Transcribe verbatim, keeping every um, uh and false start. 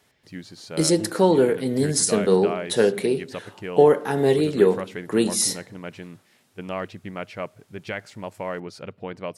Uses, uh, Is it colder in Istanbul, dice, Turkey, or Amarillo, Greece? I can imagine the Nar G P matchup. The Jax from Alphari was at a point about